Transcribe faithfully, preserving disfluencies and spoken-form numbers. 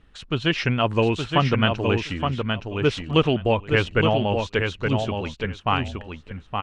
exposition of those exposition fundamental of those issues. Fundamental this issues. Little book this has been almost exclusively confined.